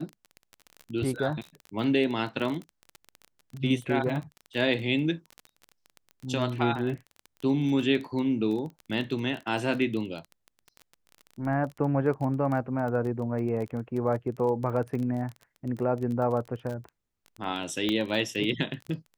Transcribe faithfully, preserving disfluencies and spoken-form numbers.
दूसरा है वंदे मातरम, तीसरा है जय हिंद, चौथा है तुम मुझे खून दो मैं तुम्हें आजादी दूंगा। मैं तुम मुझे खून दो मैं तुम्हें आज़ादी दूंगा ये है, क्योंकि बाकी तो भगत सिंह ने इनकलाब जिंदाबाद तो शायद। हाँ सही है भाई, सही है।